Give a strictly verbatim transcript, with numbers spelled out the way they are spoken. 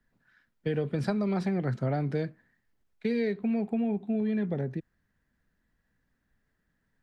Pero pensando más en el restaurante, ¿qué, cómo, cómo, cómo viene para ti?